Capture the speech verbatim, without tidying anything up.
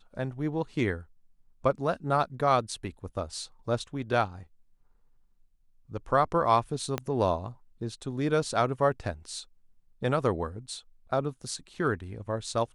and we will hear, but let not God speak with us, lest we die. The proper office of the law is to lead us out of our tents, in other words, out of the security of our self